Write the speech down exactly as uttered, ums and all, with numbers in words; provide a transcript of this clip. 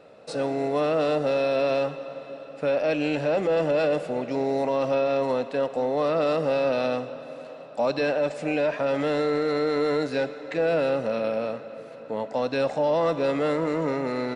سواها فألهمها فجورها وتقواها قد أفلح من زكاها وقد خاب من